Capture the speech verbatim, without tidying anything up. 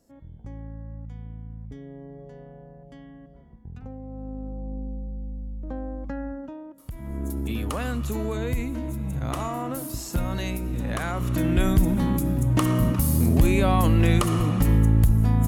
He went away on a sunny afternoon. We all knew